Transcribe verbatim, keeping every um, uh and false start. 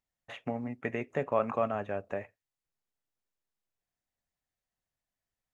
Movie पे देखते हैं कौन-कौन आ जाता है।